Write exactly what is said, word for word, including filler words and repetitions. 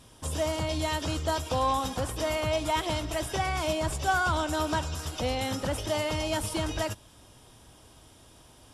Estrella grita con tu estrella, entre estrellas con Omar, entre estrellas siempre.